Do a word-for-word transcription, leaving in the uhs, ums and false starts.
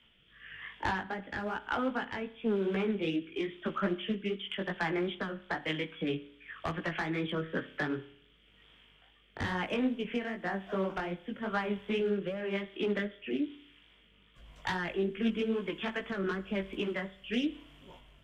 Uh, but our overarching mandate is to contribute to the financial stability of the financial system. Uh, NSBFIRA does so by supervising various industries, uh, including the capital markets industry,